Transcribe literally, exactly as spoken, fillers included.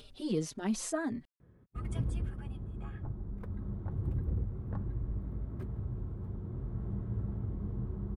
He is my son. 목적지 부근입니다.